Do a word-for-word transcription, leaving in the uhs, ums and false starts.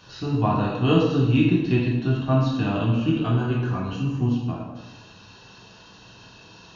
war der größte je getätigte Transfer im südamerikanischen Fußball.